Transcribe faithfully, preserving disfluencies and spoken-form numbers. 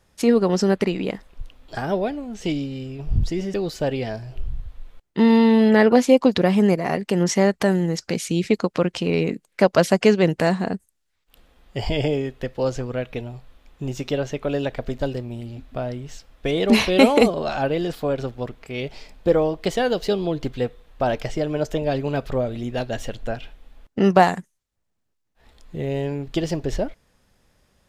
Sí, jugamos una trivia. Ah, bueno, sí, sí, sí te gustaría. Mm, algo así de cultura general, que no sea tan específico, porque capaz saques ventaja. Te puedo asegurar que no. Ni siquiera sé cuál es la capital de mi país. Pero, pero haré el esfuerzo porque... Pero que sea de opción múltiple para que así al menos tenga alguna probabilidad de acertar. Va. Em, ¿quieres empezar?